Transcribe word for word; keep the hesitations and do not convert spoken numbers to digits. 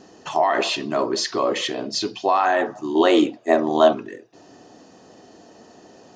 harsh in Nova Scotia and supplied late and limited.